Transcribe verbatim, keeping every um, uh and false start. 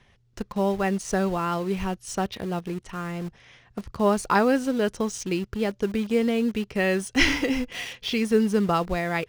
The call went so well. We had such a lovely time. Of course, I was a little sleepy at the beginning because she's in Zimbabwe right